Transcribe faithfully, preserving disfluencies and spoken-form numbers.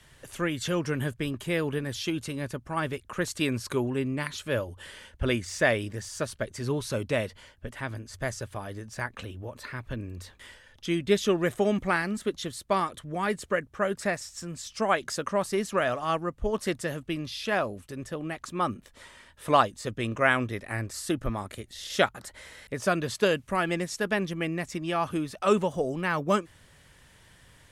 Three children have been killed in a shooting at a private Christian school in Nashville. Police say the suspect is also dead, but haven't specified exactly what happened. Judicial reform plans, which have sparked widespread protests and strikes across Israel, are reported to have been shelved until next month. Flights have been grounded and supermarkets shut. It's understood Prime Minister Benjamin Netanyahu's overhaul now won't